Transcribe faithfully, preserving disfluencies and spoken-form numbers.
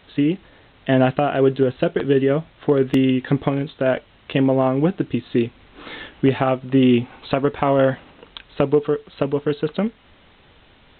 C, and I thought I would do a separate video for the components that came along with the P C. We have the CyberPower subwoofer, subwoofer system,